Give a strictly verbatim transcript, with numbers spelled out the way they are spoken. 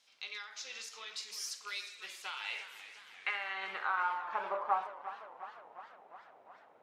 And you're actually just going to scrape the side and um, kind of across.